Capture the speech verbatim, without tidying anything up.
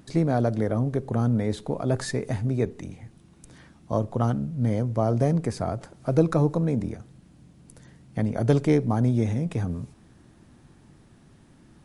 इसलिए मैं अलग ले रहा हूँ कि कुरान ने इसको अलग से अहमियत दी है और कुरान ने वालिदैन के साथ अदल का हुक्म नहीं दिया। यानी अदल के मानी ये हैं कि हम